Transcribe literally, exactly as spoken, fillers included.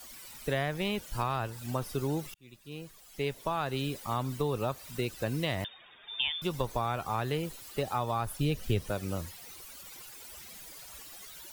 त्रैवें थाह्र मसरूफ शिड़कें ते भारी आमदोरफ्त दे कन्नै जो बपार आह्ले ते आवासीय खेतर न।